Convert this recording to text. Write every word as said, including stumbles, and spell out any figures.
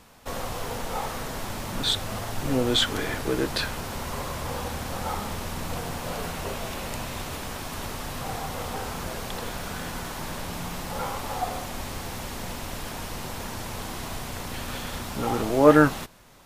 Let's go this way with it. A little bit of water.